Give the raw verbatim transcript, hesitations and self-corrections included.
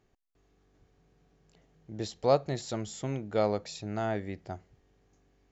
бесплатный samsung galaxy на авито